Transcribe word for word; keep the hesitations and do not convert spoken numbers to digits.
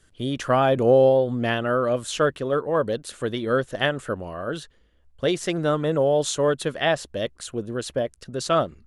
He tried all manner of circular orbits for the Earth and for Mars, placing them in all sorts of aspects with respect to the Sun.